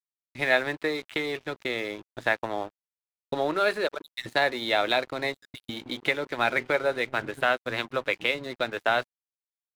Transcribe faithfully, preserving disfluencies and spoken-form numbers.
Generalmente, ¿qué es lo que, o sea, como, como uno a veces se pone a pensar y a hablar con ellos, y, y qué es lo que más recuerdas de cuando estabas, por ejemplo, pequeño y cuando estabas